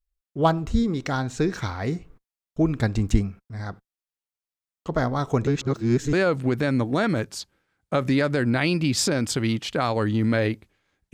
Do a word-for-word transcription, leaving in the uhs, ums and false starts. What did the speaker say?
วันที่มีการซื้อขายหุ้นกันจริงๆนะครับก็แปลว่าคนที่ซื้อ live within the limits of the other ninety cents of each dollar you make